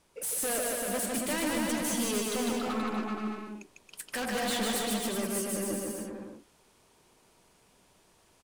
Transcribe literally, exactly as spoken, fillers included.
с воспитанием детей, о том, как дальше воспитывать